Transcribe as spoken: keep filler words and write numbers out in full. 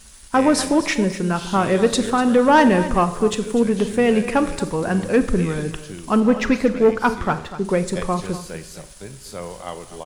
I was fortunate enough, however, to find a rhino path which afforded a fairly comfortable and open road on which we could walk upright the greater part of the day.